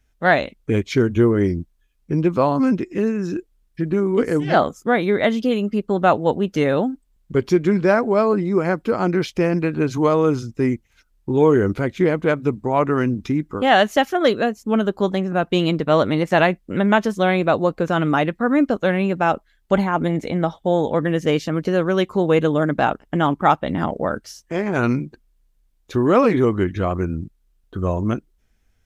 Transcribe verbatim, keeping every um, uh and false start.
right that you're doing. And development is to do it's sales, right? You're educating people about what we do. But to do that well, you have to understand it as well as the lawyer. In fact, you have to have the broader and deeper. Yeah, that's definitely, that's one of the cool things about being in development is that I, I'm not just learning about what goes on in my department, but learning about what happens in the whole organization, which is a really cool way to learn about a nonprofit and how it works. And to really do a good job in development,